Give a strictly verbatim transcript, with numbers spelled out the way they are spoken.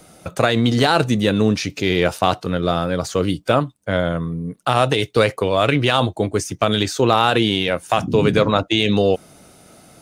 tra i miliardi di annunci che ha fatto nella, nella sua vita, ehm, ha detto, ecco, arriviamo con questi pannelli solari, ha fatto vedere una demo